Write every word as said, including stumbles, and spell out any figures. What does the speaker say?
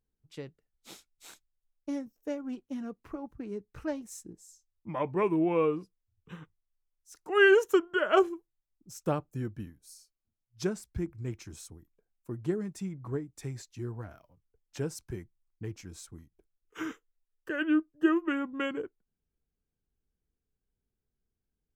in very inappropriate places. My brother was squeezed to death. Stop the abuse. Just pick Nature's Sweet. For guaranteed great taste year-round, just pick Nature's Sweet. Can you give me a minute?